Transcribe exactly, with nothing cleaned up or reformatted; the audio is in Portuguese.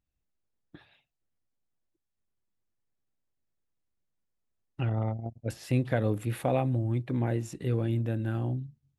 Ah, sim, cara, ouvi falar muito, mas eu ainda não.